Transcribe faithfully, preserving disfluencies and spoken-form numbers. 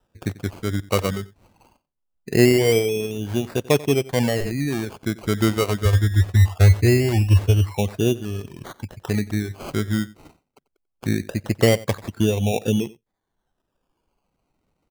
Et euh, je ne sais pas quel est ton avis, est-ce que tu as déjà regardé des films français ou des séries françaises, est-ce que tu connais des séries que tu as particulièrement aimées?